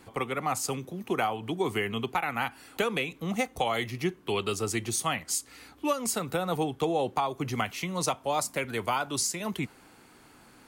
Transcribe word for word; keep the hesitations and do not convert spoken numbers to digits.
A programação cultural do governo do Paraná, também um recorde de todas as edições. Luan Santana voltou ao palco de Matinhos após ter levado cento e